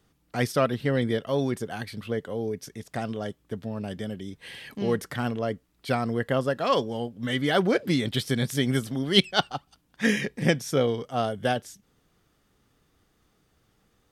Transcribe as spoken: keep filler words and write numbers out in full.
I started hearing that, oh, it's an action flick. Oh, it's it's kind of like The Bourne Identity, mm. or it's kind of like John Wick. I was like, oh, well, maybe I would be interested in seeing this movie. And so uh, that's